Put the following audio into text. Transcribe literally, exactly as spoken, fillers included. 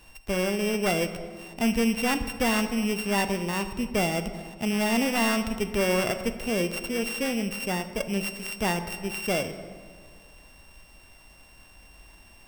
thoroughly awake, and then jumped down from his rather lofty bed and ran around to the door of the cage to assure himself that Mister Stubbs was safe.